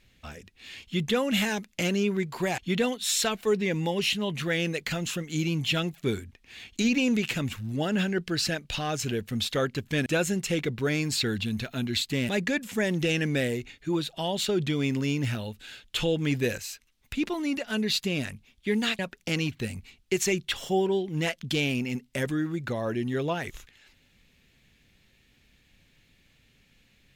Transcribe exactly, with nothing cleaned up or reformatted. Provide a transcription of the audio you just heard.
You don't have any regret. You don't suffer the emotional drain that comes from eating junk food. Eating becomes one hundred percent positive from start to finish. It doesn't take a brain surgeon to understand. My good friend Dana May, who was also doing Lean Health, told me this. People need to understand you're not up anything. It's a total net gain in every regard in your life.